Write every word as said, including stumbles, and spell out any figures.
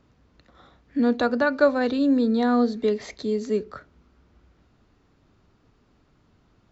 ну тогда говори меня узбекский язык